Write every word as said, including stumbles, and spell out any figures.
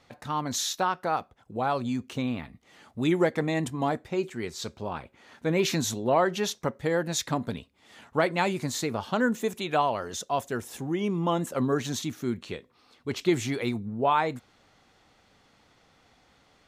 dot com and stock up while you can. We recommend My Patriot Supply, the nation's largest preparedness company. Right now, you can save one hundred fifty dollars off their three-month emergency food kit, which gives you a wide